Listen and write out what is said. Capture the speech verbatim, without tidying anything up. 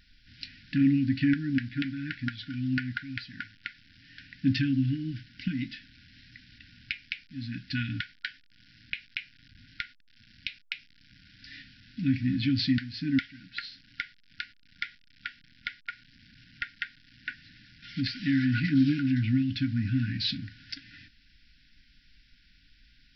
download the camera, and then come back and just go all the way across here until the whole plate is at, uh, like these, you'll see the center strips. This area here in the middle here is relatively high, so